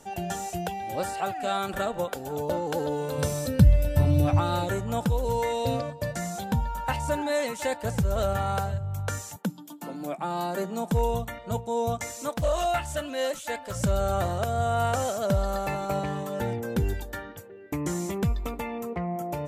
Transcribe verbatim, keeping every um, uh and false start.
واسحل كان ربو معارض نقو أحسن ميشا كسار ومعارض نقو نقو نقو أحسن ميشا كسار